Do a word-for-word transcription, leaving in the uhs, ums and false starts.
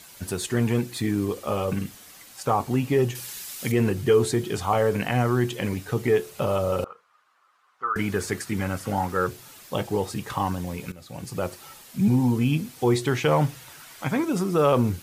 It's astringent to um, stop leakage. Again, the dosage is higher than average, and we cook it uh, thirty to sixty minutes longer, like we'll see commonly in this one. So that's Mouli oyster shell. I think this is um